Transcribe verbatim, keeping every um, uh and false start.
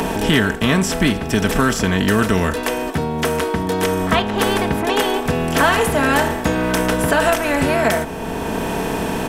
Hear and speak to the person at your door. Hi, Kate, it's me. Hi, Sarah. So happy you're here.